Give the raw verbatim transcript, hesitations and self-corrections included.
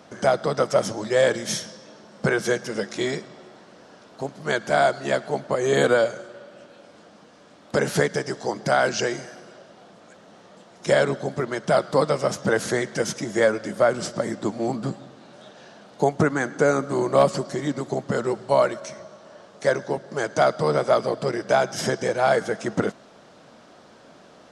a todas as mulheres presentes aqui, cumprimentar a minha companheira prefeita de Contagem, quero cumprimentar todas as prefeitas que vieram de vários países do mundo, cumprimentando o nosso querido companheiro Boric, quero cumprimentar todas as autoridades federais aqui presentes.